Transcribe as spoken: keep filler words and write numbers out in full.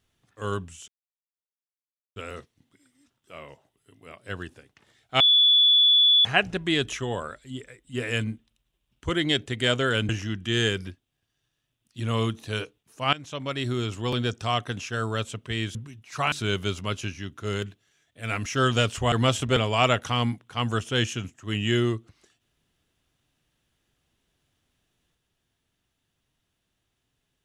herbs, uh, oh, well, everything. Uh, had to be a chore. Yeah, yeah, and putting it together, and as you did, you know, to find somebody who is willing to talk and share recipes, try as much as you could. And I'm sure that's why there must have been a lot of com- conversations between you.